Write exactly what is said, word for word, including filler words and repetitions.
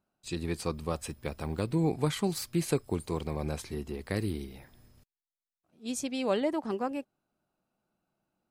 В тысяча девятьсот двадцать пятом году вошел в список культурного наследия Кореи. 이십이 원래도 관광객